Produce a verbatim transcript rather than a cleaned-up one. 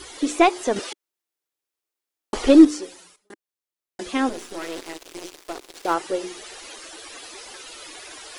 He said some pinches in town this morning, answered Missus Butler softly.